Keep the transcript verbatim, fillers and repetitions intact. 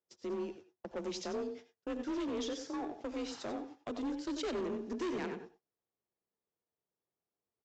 z tymi opowieściami, które w dużej mierze są opowieścią o dniu codziennym. Gdynia.